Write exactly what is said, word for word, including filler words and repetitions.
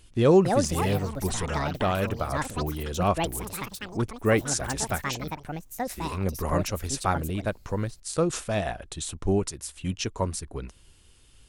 The old vizier of Bussorah died about four years afterwards, with great satisfaction, seeing a branch of his family that promised so fair to support its future consequence.